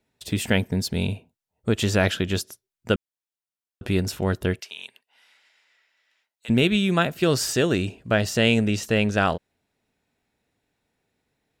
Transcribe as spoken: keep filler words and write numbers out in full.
who strengthens me, which is actually just the Philippians four thirteen. And maybe you might feel silly by saying these things out loud.